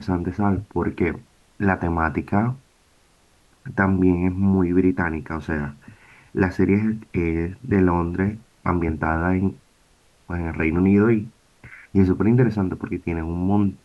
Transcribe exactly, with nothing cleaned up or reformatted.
interesante, ¿sabes? Porque la temática también es muy británica, o sea, la serie es, es de Londres, ambientada en, pues, en el Reino Unido y, y es súper interesante porque tienen un montón